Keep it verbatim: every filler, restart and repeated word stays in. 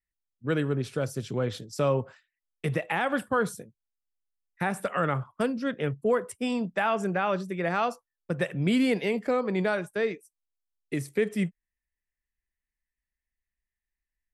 really, really stressed situation. So if the average person has to earn one hundred fourteen thousand dollars just to get a house, but the median income in the United States is fifty